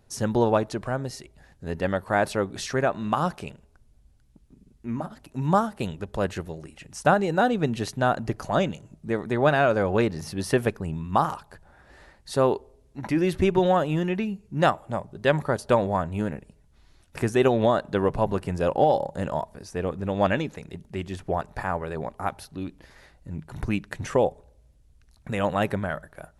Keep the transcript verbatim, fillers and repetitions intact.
symbol of white supremacy. And the Democrats are straight up mocking, mock, mocking the Pledge of Allegiance. Not, not even just not declining. They, they went out of their way to specifically mock. So do these people want unity? No, no. The Democrats don't want unity because they don't want the Republicans at all in office. They don't. They don't want anything. They, they just want power. They want absolute and complete control. They don't like America.